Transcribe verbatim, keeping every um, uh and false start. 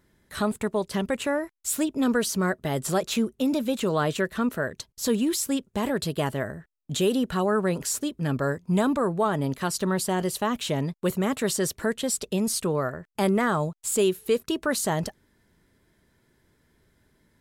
Comfortable temperature? Sleep Number Smart Beds let you individualize your comfort so you sleep better together. J D Power ranks Sleep Number number one in customer satisfaction with mattresses purchased in-store. And now, save fifty percent